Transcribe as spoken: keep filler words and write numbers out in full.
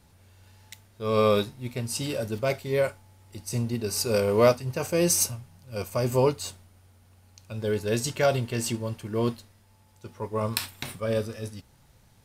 So you can see at the back here, it's indeed a wired interface, uh, five volt, and there is a S D card in case you want to load the program via the S D card.